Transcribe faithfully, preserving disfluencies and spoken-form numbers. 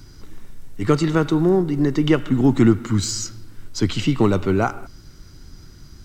Et quand il vint au monde, il n'était guère plus gros que le pouce, ce qui fit qu'on l'appela